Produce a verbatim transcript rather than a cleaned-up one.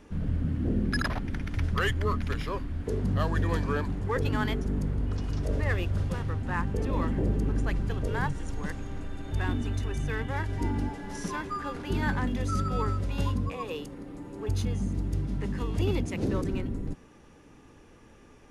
Great work, Fischl. How are we doing, Grim? Working on it. Very clever back door. Looks like Philip Mass's work. Bouncing to a server. Surf Kalina underscore V A, which is the Kalina Tech building in